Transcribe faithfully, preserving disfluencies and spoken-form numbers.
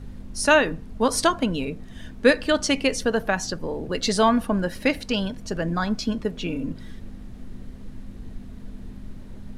So, what's stopping you? Book your tickets for the festival, which is on from the fifteenth to the nineteenth of June.